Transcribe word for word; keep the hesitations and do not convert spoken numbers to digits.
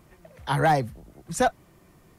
arrive. So